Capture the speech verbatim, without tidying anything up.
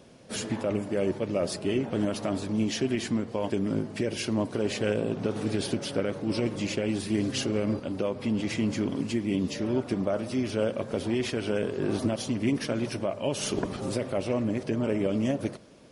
w szpitalu w Białej Podlaskiej, ponieważ tam zmniejszyliśmy po tym pierwszym okresie do dwudziestu czterech łóżek. Dzisiaj zwiększyłem do pięćdziesięciu dziewięciu. Tym bardziej, że okazuje się, że znacznie większa liczba osób zakażonych w tym rejonie